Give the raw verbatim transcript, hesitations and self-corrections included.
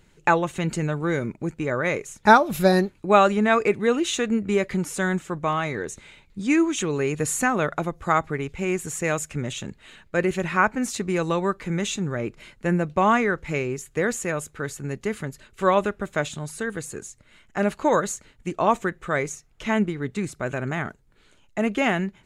elephant in the room with B R As. Elephant? Well, you know, it really shouldn't be a concern for buyers. Usually, the seller of a property pays the sales commission, but if it happens to be a lower commission rate, then the buyer pays their salesperson the difference for all their professional services. And of course, the offered price can be reduced by that amount. And again,